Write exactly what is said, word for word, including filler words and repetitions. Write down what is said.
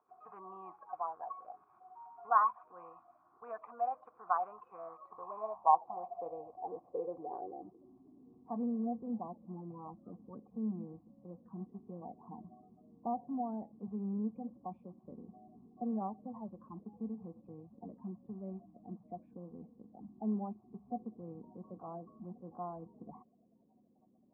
to the needs of our residents. Lastly, we are committed to providing care to the women of Baltimore City and the state of Maryland. Having lived in Baltimore now for fourteen years, it has come to feel like home. Baltimore is a unique and special city, but it also has a complicated history when it comes to race and structural racism, and more specifically with regard, with regard to the